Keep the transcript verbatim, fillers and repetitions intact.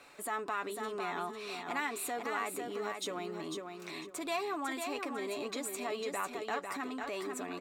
I'm Bobby He-Mail, and I am so glad that you have joined me. Today I want to take a minute and just tell you about the upcoming things on